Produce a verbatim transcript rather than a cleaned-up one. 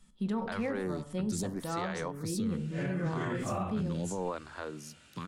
He don't every, care for things does every C I A officer read and novel and has